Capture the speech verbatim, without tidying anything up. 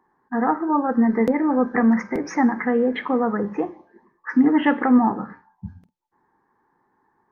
Рогволод недовірливо примостився на краєчку лавиці, Сміл же промовив: